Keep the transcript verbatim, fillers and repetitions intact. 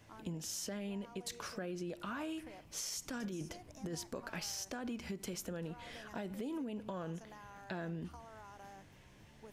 insane. It's crazy. I studied this book. I studied her testimony. I then went on um,